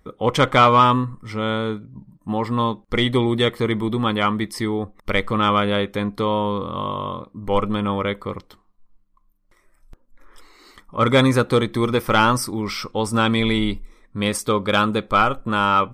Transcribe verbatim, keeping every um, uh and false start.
očakávam, že možno prídu ľudia, ktorí budú mať ambíciu prekonávať aj tento uh, Boardmanov rekord. Organizátori Tour de France už oznámili miesto Grand Depart na